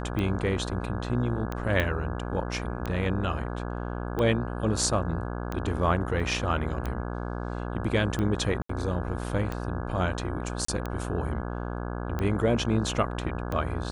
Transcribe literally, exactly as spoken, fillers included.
to be engaged in continual prayer and watching day and night, when, on a sudden, the divine grace shining on him, he began to imitate the example of faith and piety which was set before him, and being gradually instructed by his